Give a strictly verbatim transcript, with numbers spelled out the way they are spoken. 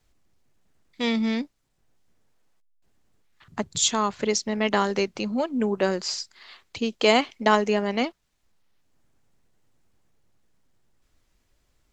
हम्म हम्म। अच्छा, फिर इसमें मैं डाल देती हूँ नूडल्स। ठीक है, डाल दिया मैंने।